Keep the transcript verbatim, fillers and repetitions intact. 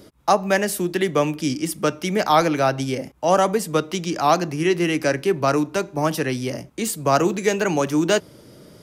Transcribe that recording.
अब मैंने सूतली बम की इस बत्ती में आग लगा दी है और अब इस बत्ती की आग धीरे धीरे करके बारूद तक पहुंच रही है। इस बारूद के अंदर मौजूद है